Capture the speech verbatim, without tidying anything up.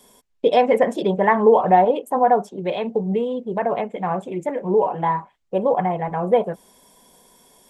Thì em sẽ dẫn chị đến cái làng lụa đấy, xong bắt đầu chị với em cùng đi, thì bắt đầu em sẽ nói chị về chất lượng lụa, là cái lụa này là nó dệt